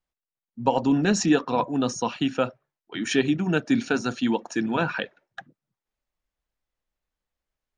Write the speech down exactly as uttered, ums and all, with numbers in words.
بعض الناس يقرؤون الصحيفة ويشاهدون التلفاز في وقت واحد.